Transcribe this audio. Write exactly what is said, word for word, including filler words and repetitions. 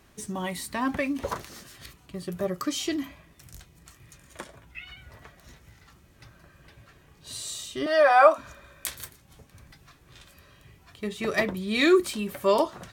This is my stamping. Gives a better cushion. So, gives you a beautiful